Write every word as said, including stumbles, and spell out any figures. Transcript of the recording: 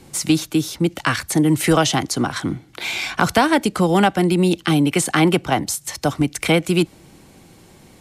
Es ist wichtig, mit achtzehn den Führerschein zu machen. Auch da hat die Corona-Pandemie einiges eingebremst. Doch mit Kreativität